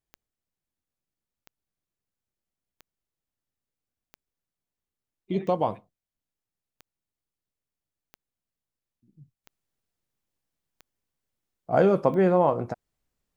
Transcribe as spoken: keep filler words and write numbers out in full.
اكيد طبعا. ايوه طبيعي طبعا. انت